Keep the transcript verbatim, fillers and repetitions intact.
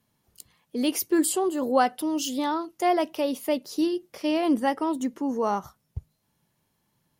L'expulsion du roi tongien Tel Kaifakin créa une vacance du pouvoir.